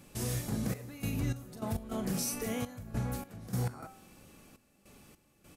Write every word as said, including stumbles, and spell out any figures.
Maybe you don't understand.